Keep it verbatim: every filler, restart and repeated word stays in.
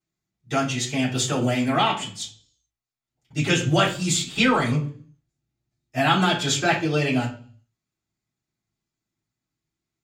Dungy's camp is still weighing their options. Because what he's hearing, and I'm not just speculating on